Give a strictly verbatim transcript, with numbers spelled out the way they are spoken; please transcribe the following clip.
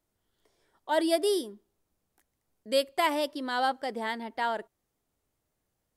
और यदि देखता है कि माँ बाप का ध्यान हटा और